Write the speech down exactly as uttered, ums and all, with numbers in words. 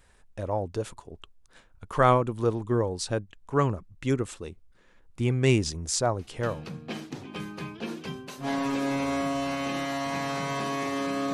at all difficult. A crowd of little girls had grown up beautifully. The amazing Sally Carrol.